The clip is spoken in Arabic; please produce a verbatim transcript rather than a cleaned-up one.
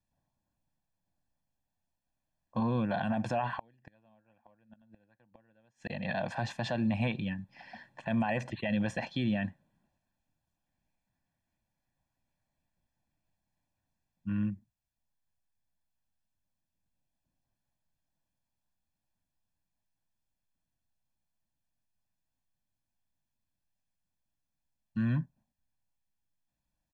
اوه لا، انا بصراحه حاولت كذا مره الحوار ان انا انزل اذاكر بره ده، بس يعني فش فشل نهائي يعني. فاهم، ما عرفتش يعني، بس احكي لي يعني. امم. امم.